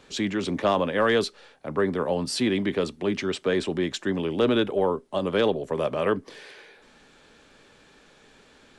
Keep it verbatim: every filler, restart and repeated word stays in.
procedures in common areas and bring their own seating because bleacher space will be extremely limited or unavailable for that matter.